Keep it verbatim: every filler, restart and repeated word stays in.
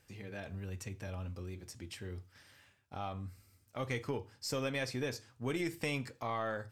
to hear that and really take that on and believe it to be true. Um, okay, cool. So let me ask you this. What do you think are